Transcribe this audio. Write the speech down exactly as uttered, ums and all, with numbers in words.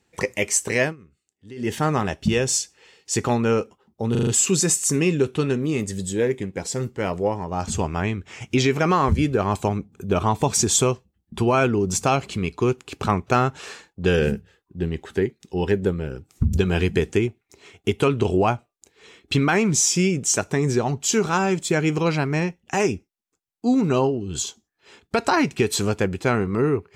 extrême, l'éléphant dans la pièce, c'est qu'on a, on a sous-estimé l'autonomie individuelle qu'une personne peut avoir envers soi-même. Et j'ai vraiment envie de, renfor- de renforcer ça. Toi, l'auditeur qui m'écoute, qui prend le temps de, de m'écouter, au rythme de me, de me répéter, et t'as le droit. Puis même si certains diront que tu rêves, tu y arriveras jamais, hey, who knows? Peut-être que tu vas t'habiter à un mur